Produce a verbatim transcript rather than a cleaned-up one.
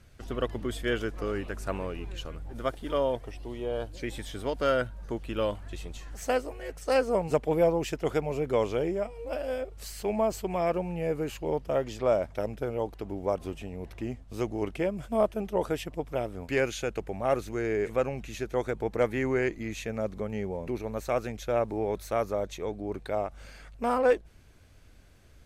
W tym roku był świeży, to i tak samo i kiszony. dwa kilo kosztuje trzydzieści trzy złote, pół kilo dziesięć. Sezon jak sezon. Zapowiadał się trochę może gorzej, ale w summa summarum nie wyszło tak źle. Tamten rok to był bardzo cieniutki, z ogórkiem, no a ten trochę się poprawił. Pierwsze to pomarzły, warunki się trochę poprawiły i się nadgoniło. Dużo nasadzeń trzeba było odsadzać, ogórka, no ale